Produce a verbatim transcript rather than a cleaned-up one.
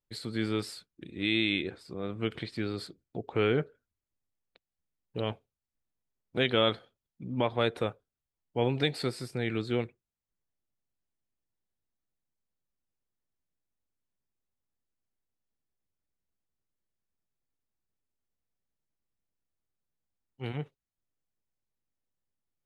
Nicht so dieses eh, sondern wirklich dieses okay. Ja, egal. Mach weiter. Warum denkst du, es ist eine Illusion? Mhm.